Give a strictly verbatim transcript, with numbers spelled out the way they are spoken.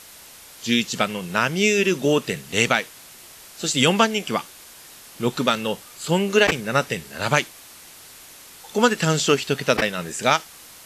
じゅういちばんのナミュール ごてんゼロ 倍。そしてよんばん人気は、ろくばんのソングライン ななてんなな 倍。ここまで単勝一桁台なんですが、